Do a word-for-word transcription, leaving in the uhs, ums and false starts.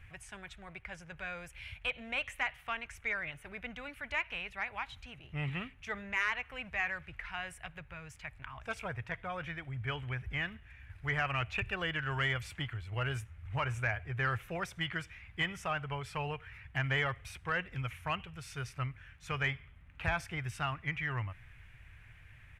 It's so much more because of the bows. It makes that fun experience that we've been doing for decades, right? Watching T V. Mm-hmm. Dramatically better because of the Bose technology. That's right. The technology that we build within, we have an articulated array of speakers. What is what is that? There are four speakers inside the Bose Solo, and they are spread in the front of the system, so they cascade the sound into your room.